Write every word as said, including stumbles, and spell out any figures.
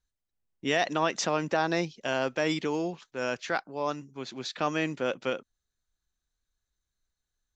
Yeah, night time, Danny. Uh, Obeyed all. The trap one was was coming, but but